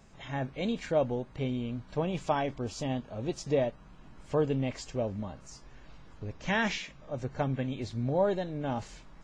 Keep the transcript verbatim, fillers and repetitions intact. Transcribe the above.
have any trouble paying twenty-five percent of its debt for the next twelve months. The cash of the company is more than enough